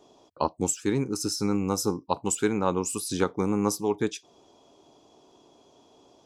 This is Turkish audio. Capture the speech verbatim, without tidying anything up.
Atmosferin ısısının nasıl, atmosferin daha doğrusu sıcaklığının nasıl ortaya çık